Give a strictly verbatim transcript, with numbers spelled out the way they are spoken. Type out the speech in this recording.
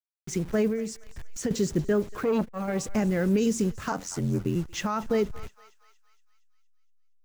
flavors, such as the Built Crave bars and their amazing puffs and ruby chocolate.